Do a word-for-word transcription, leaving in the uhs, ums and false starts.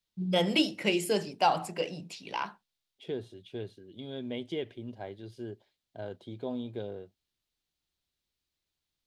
能力可以涉及到这个议题啦。确实确实，因为媒介平台就是呃提供一个